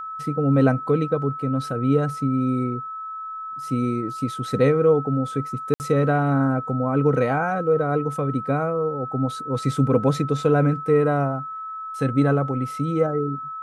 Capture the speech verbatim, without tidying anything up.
así como melancólica porque no sabía si, si, si su cerebro o como su existencia era como algo real o era algo fabricado o, como, s- o si su propósito solamente era servir a la policía.